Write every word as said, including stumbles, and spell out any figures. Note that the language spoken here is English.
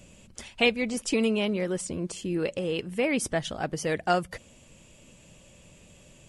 Hey, if you're just tuning in, you're listening to a very special episode of